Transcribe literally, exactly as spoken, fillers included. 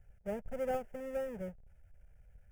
Don't put it off any longer.